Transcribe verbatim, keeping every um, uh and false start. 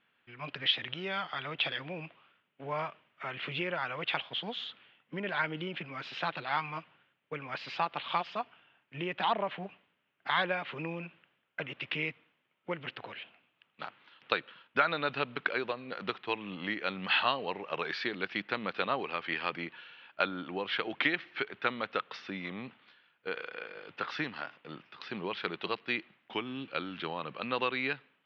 المنطقة الشرقية على وجه العموم والفجيرة على وجه الخصوص من العاملين في المؤسسات العامة والمؤسسات الخاصة ليتعرفوا على فنون الاتيكيت والبروتوكول. نعم. طيب دعنا نذهب بك أيضا دكتور للمحاور الرئيسية التي تم تناولها في هذه الورشة وكيف تم تقسيم تقسيمها تقسيم الورشة لتغطي كل الجوانب النظرية